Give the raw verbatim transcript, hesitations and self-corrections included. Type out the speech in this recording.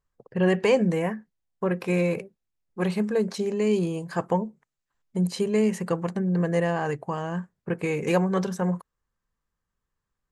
Pero depende, ¿ah? Porque, por ejemplo, en Chile y en Japón, en Chile se comportan de manera adecuada, porque, digamos, nosotros estamos